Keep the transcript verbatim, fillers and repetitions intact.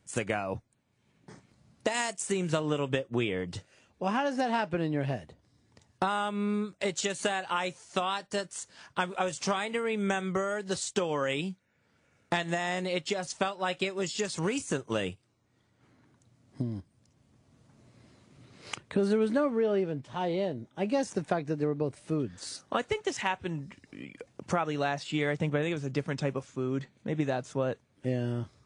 ago. That seems a little bit weird. Well, how does that happen in your head? Um, it's just that I thought that's... I, I was trying to remember the story, and then it just felt like it was just recently. Hmm. Because there was no real even tie-in. I guess the fact that they were both foods. Well, I think this happened probably last year, I think, but I think it was a different type of food. Maybe that's what... Yeah.